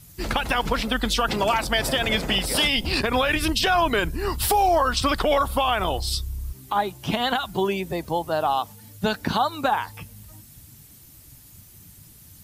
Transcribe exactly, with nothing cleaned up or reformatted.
Cut down, pushing through construction. The last man standing is B C. And ladies and gentlemen, Forge to the quarterfinals. I cannot believe they pulled that off. The comeback.